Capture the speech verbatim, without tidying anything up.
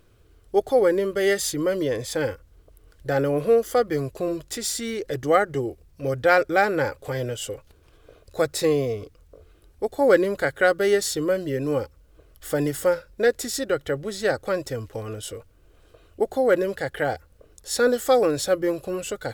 Wokɔ w'anim bɛyɛ sima mmiɛnsa da ne wo ho fa benkum te si Eduardo Mondlane kwan no so. Kɔtee. Wokɔ w'anim kakra bɛyɛ sima mmienu a fa nifa na te si Doctor Buzia kwantempɔn no so. Wokɔ w'anim kakra sane fa wo nsa benkum so kakra